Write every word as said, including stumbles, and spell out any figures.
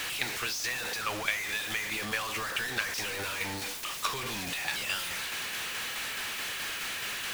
can present in a way that maybe a male director in nineteen ninety-nine couldn't have. Yeah.